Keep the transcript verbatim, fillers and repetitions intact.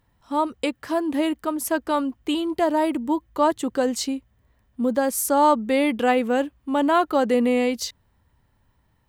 हम एखन धरि कमसँ कम तीनटा राइड बुक कऽ चुकल छी मुदा सब बेर ड्राइवर मना कऽ देने अछि।